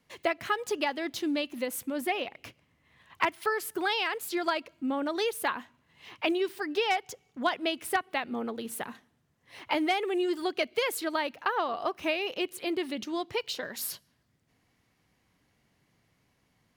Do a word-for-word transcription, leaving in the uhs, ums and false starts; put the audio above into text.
that come together to make this mosaic. At first glance, you're like, Mona Lisa, and you forget what makes up that Mona Lisa. And then when you look at this, you're like, oh, okay, it's individual pictures.